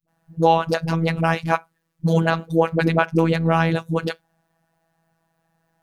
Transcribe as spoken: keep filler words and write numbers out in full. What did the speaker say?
ก่อนจะทำอย่างไรครับ ผู้นำควรปฏิบัติตัวอย่างไร และควรจะ